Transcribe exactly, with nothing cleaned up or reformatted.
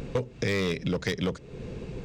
eh, lo que lo que